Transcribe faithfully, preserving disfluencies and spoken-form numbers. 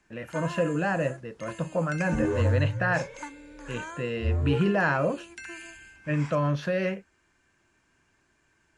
teléfonos celulares de todos estos comandantes deben estar este, vigilados. Entonces,